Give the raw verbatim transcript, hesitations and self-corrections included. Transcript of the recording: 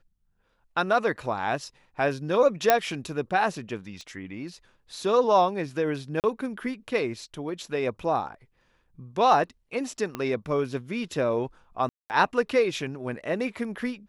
Another class has no objection to the passage of these treaties so long as there is no concrete case to which they apply, but instantly oppose a veto on their application when any concrete